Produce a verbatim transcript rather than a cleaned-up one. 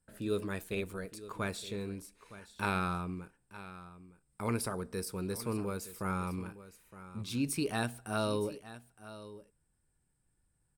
a few of my favorite questions. Um, um, I want to start with this one. This one was from G T F O